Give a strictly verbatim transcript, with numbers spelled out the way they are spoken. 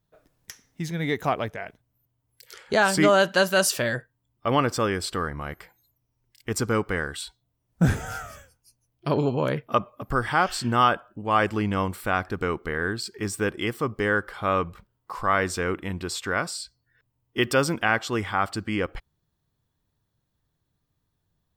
he's going to get caught like that. Yeah, See, no, that, that's that's fair. I want to tell you a story, Mike. It's about bears. Oh, boy. A, a perhaps not widely known fact about bears is that if a bear cub cries out in distress, it doesn't actually have to be a